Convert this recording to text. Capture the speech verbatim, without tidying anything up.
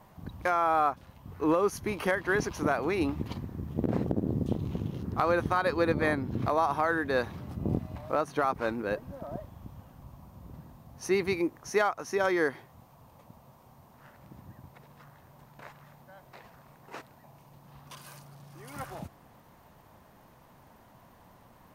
uh, low speed characteristics of that wing, I would have thought it would have been a lot harder to, well, that's dropping, but see if you can, see how, see how you're,